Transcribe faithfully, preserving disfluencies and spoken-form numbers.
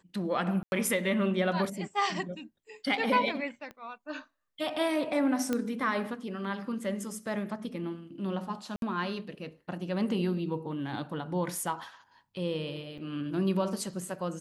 tu ad un fuorisede non dia la Ma borsa in esatto, studio. Cioè, c'è proprio è, questa cosa. è- è- è un'assurdità, infatti non ha alcun senso, spero infatti che non, non la facciano mai, perché praticamente io vivo con, con la borsa e mm, ogni volta c'è questa cosa